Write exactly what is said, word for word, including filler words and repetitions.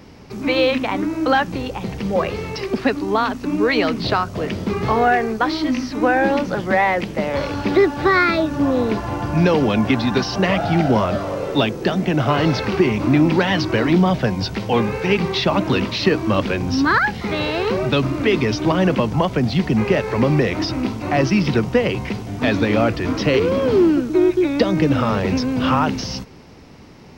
Big and fluffy and moist. With lots of real chocolate. Or luscious swirls of raspberry. Surprise me. No one gives you the snack you want. Like Duncan Hines' big new raspberry muffins or big chocolate chip muffins. Muffins? The biggest lineup of muffins you can get from a mix. As easy to bake as they are to take. Mm. Duncan Hines, hot